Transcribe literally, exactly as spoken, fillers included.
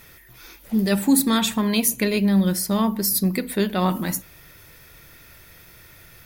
Der Fußmarsch vom nächstgelegenen Ressort bis zum Gipfel dauert meist